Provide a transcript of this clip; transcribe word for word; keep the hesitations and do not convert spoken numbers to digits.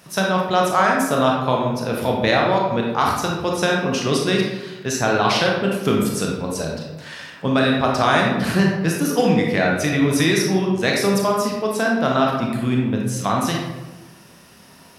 Prozent auf Platz eins, danach kommt äh, Frau Baerbock mit achtzehn Prozent und Schlusslicht ist Herr Laschet mit fünfzehn Prozent. Und bei den Parteien ist es umgekehrt. C D U, C S U sechsundzwanzig Prozent, danach die Grünen mit zwanzig